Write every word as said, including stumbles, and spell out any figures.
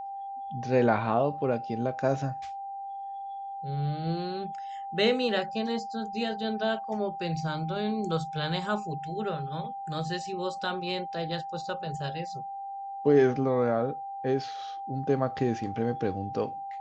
Relajado por aquí en la casa. Mm, ve, mira que en estos días yo andaba como pensando en los planes a futuro, ¿no? No sé si vos también te hayas puesto a pensar eso. Pues lo real es un tema que siempre me pregunto